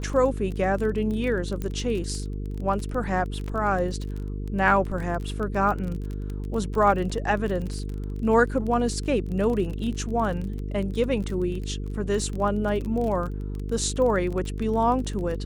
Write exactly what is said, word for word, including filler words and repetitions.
trophy gathered in years of the chase, once perhaps prized, now perhaps forgotten, was brought into evidence, nor could one escape noting each one and giving to each, for this one night more, the story which belonged to it.